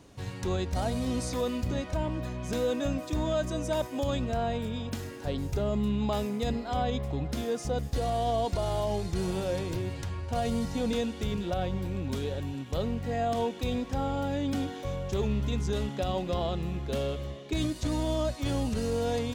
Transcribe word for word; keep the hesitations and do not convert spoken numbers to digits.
Tuổi thanh xuân tươi thắm giữa nương Chúa dẫn dắt mỗi ngày, thành tâm mang nhân ái cùng chia sẻ cho bao người. Thanh thiếu niên tin lành nguyện vâng theo kinh thánh, trung tín dương cao ngọn cờ kính Chúa yêu người.